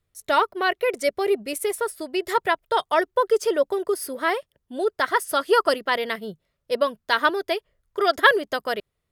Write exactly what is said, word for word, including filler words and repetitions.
Stock market ଯେପରି ବିଶେଷ ସୁବିଧାପ୍ରାପ୍ତ ଅଳ୍ପ କିଛି ଲୋକଙ୍କୁ ସୁହାଏ, ମୁଁ ତାହା ସହ୍ୟ କରିପାରେ ନାହିଁ ଏବଂ ତାହା ମୋତେ କ୍ରୋଧାନ୍ୱିତ କରେ।